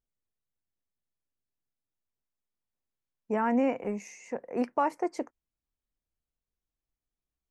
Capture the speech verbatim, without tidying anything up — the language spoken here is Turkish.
Yani e, şu, ilk başta çıktı.